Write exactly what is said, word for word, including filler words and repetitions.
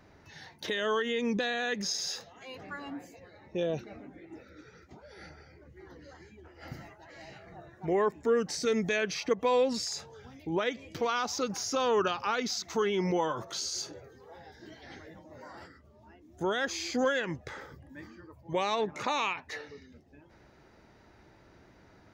Carrying bags. Aprons. Yeah. More fruits and vegetables. Lake Placid Soda Ice Cream Works. Fresh shrimp. Wild caught.